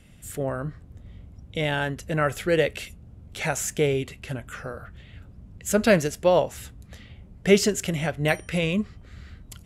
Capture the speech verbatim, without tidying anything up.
form, and an arthritic cascade can occur. Sometimes it's both. Patients can have neck pain